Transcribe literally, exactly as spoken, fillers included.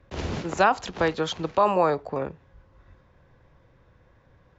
завтра пойдешь на помойку